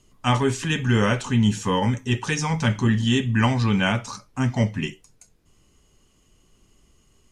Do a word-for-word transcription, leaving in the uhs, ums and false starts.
Un reflet bleuâtre uniforme et présente un collier blanc jaunâtre incomplet.